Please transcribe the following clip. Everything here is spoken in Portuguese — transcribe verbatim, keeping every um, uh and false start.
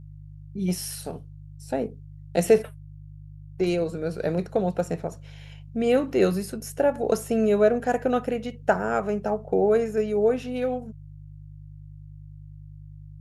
Isso. Isso aí. Aí você, Deus, meus, é muito comum os pacientes falarem assim, meu Deus, isso destravou. Assim, eu era um cara que eu não acreditava em tal coisa e hoje eu